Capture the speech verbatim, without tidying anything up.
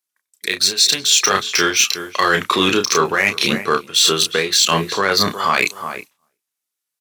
Existing structures are included for ranking purposes based on present height.